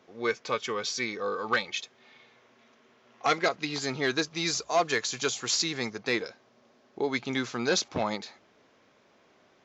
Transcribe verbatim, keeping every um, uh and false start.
with TouchOSC are arranged. I've got these in here. This, these objects are just receiving the data. What we can do from this point